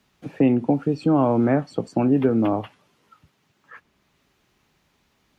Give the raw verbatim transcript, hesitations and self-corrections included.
fait une confession à Homer sur son lit de mort.